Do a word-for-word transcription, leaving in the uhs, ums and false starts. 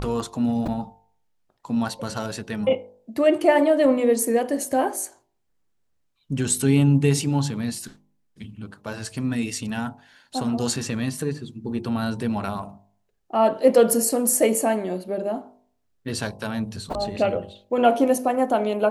todos, ¿cómo, cómo has pasado ese tema? Eh, ¿Tú en qué año de universidad estás? Yo estoy en décimo semestre. Lo que pasa es que en medicina son Ajá. doce semestres, es un poquito más demorado. Ah, entonces son seis años, ¿verdad? Exactamente, son Ah, seis claro. años. Bueno, aquí en España también la